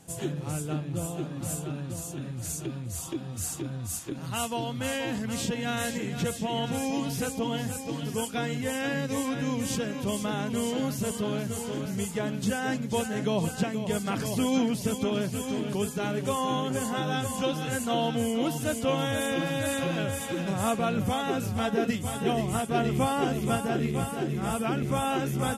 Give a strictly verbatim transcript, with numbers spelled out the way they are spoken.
هوامه میشه یعنی که پاموس توه، رقیه رو دوش تو مانوس توه. میگن جنگ با نگاه جنگ مخصوص توه، گذرگاه حرم جزء ناموس توه. ابوالفضل مددی یا ابوالفضل مددی، ابوالفضل